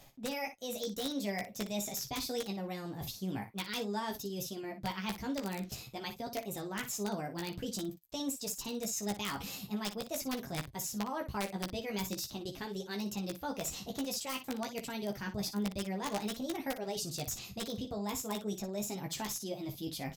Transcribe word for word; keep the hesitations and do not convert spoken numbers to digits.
there is a danger to this, especially in the realm of humor. Now, I love to use humor, but I have come to learn that my filter is a lot slower when I'm preaching. Things just tend to slip out. And like with this one clip, a smaller part of a bigger message can become the unintended focus. It can distract from what you're trying to accomplish on the bigger level, and it can even hurt relationships, making people less likely to listen or trust you in the future.